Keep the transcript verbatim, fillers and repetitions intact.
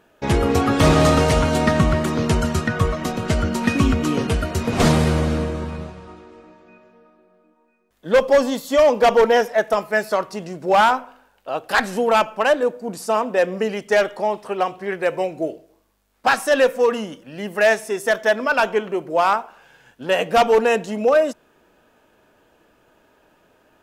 L'opposition gabonaise est enfin sortie du bois, euh, quatre jours après le coup de sang des militaires contre l'Empire des Bongo. Passé l'euphorie, l'ivresse et certainement la gueule de bois, les Gabonais du moins